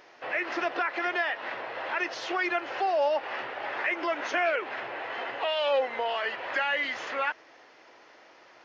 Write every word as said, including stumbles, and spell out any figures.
Into the back of the net, and it's Sweden four, England two. Oh my days,